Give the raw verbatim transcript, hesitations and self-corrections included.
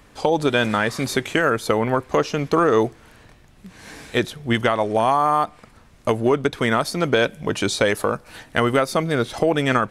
holds it in nice and secure, so when we're pushing through, it's we've got a lot of wood between us and the bit, which is safer, and we've got something that's holding in our